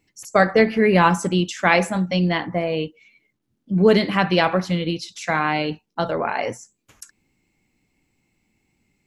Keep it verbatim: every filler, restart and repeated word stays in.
spark their curiosity, try something that they wouldn't have the opportunity to try otherwise.